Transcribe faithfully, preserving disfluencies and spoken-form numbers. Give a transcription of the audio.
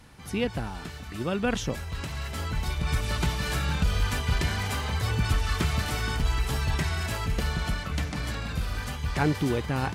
utzi eta viva el verso! Kantu eta